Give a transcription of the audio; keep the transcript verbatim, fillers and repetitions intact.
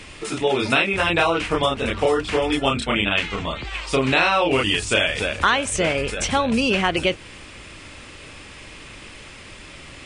It's as low as ninety-nine dollars per month and Accords for only one hundred twenty-nine dollars per month. So now what do you say? I say, tell me how to get